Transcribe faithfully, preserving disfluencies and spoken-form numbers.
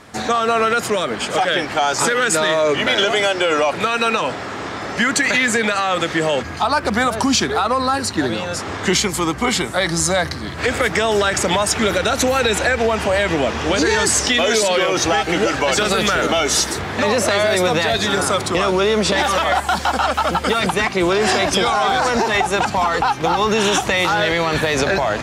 No, no, no, that's rubbish. Okay. Seriously. No, you mean living under a rock? No, no, no. Beauty is in the eye of the beholder. I like a bit of cushion. I don't like skinny girls. Cushion for the pushing. Exactly. If a girl likes a muscular guy, that's why there's everyone for everyone. Whether yes. you're skinny Most or you're like a good body. It doesn't matter. Most. Can I just say something uh, with that? Judging yourself too you know, William Shakespeare. yeah, exactly. William Shakespeare. Everyone right. plays a part. The world is a stage, and everyone plays a part.